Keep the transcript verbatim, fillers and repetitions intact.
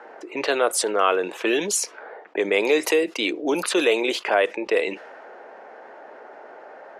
internationalen Films bemängelte die Unzulänglichkeiten der